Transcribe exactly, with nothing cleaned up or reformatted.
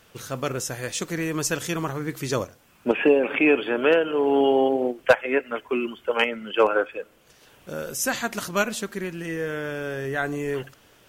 الخبر صحيح. شكري، مساء الخير ومرحبا بك في جوهرة. مساء الخير جمال، وتحياتنا لكل المستمعين من جوهرة فين. صحة الأخبار شكري اللي يعني